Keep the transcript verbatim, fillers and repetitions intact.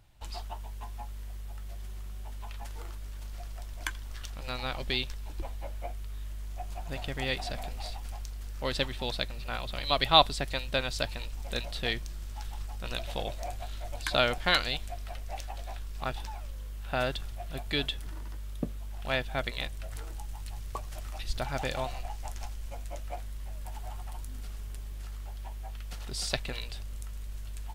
And then that'll be, I think, every eight seconds. Or it's every four seconds now, so it might be half a second, then a second, then two, and then four. So apparently, I've heard a good way of having it is to have it on the second